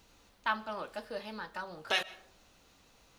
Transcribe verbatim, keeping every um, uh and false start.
ตามกำหนดก็คือให้มาเก้าโมงครึ่ง